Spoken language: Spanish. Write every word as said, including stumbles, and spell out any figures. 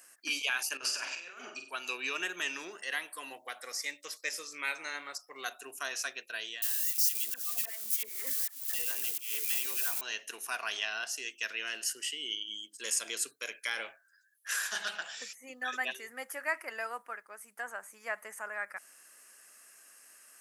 Y ya se los trajeron y cuando vio en el menú eran como cuatrocientos pesos más nada más por la trufa esa que traía encima. Eran de que medio gramo de trufa rallada así de que arriba del sushi y le salió súper caro. Sí, no manches, me choca que luego por cositas así ya te salga acá.